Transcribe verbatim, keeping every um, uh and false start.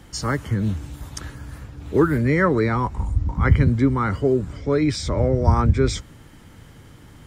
So I can, ordinarily, I'll, I can do my whole place all on just